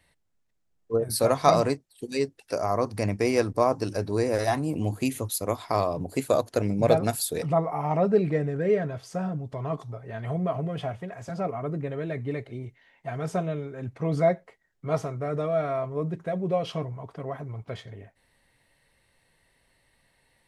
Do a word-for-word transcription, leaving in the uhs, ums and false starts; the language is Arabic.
انت وبصراحة فاهم. قريت شوية أعراض جانبية لبعض الأدوية، يعني مخيفة بصراحة، مخيفة أكتر من ده المرض ال- نفسه يعني. ده الاعراض الجانبيه نفسها متناقضه، يعني هم هم مش عارفين اساسا الاعراض الجانبيه اللي هتجيلك ايه. يعني مثلا ال- البروزاك مثلا، ده دواء مضاد اكتئاب، وده اشهرهم اكتر واحد منتشر يعني.